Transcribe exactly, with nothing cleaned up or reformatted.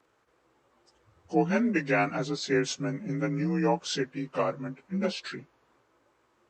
Cohen began as a salesman in the New York City garment industry.